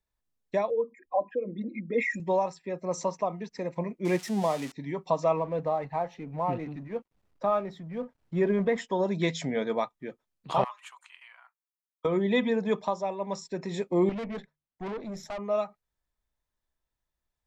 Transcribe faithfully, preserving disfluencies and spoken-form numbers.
Ya o atıyorum bin beş yüz dolar fiyatına satılan bir telefonun üretim maliyeti diyor, pazarlamaya dahil her şey Hı hı. maliyeti diyor. Tanesi diyor yirmi beş doları geçmiyor diyor bak diyor. Ama Abi çok iyi ya. öyle bir diyor pazarlama strateji, öyle bir bunu insanlara